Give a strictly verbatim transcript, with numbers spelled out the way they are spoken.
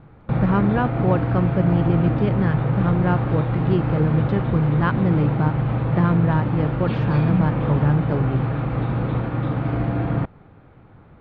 Dhamra port company ꯂꯤꯃꯤꯇꯦꯗꯅ Dhamra ꯄꯣꯔꯠꯇꯒꯤ kilometre ꯀꯨꯟ ꯂꯥꯞꯅ ꯂꯩꯕ ꯙꯥꯝꯔꯥ ꯑꯦꯌꯔꯄꯣꯔꯠ ꯁꯥꯅꯕ ꯊꯧꯔꯥꯡ ꯇꯧꯔꯤ꯫